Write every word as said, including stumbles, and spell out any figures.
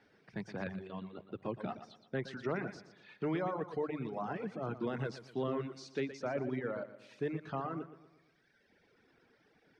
Thanks for having me on the podcast. Thanks for joining us. And we are recording live. Uh, Glenn has flown stateside. We are at FinCon